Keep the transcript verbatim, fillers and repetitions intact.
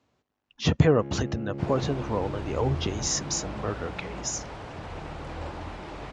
Shapiro played an important role in the O J Simpson murder case.